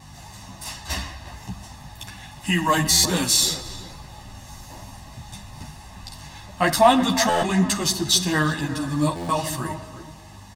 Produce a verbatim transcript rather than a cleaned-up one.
He writes this: I climbed the trembling, twisted stair into the belfry.